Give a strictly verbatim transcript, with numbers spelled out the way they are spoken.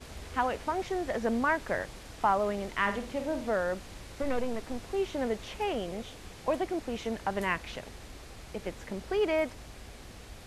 how it functions as a marker following an adjective or verb for noting the completion of a change or the completion of an action. If it's completed,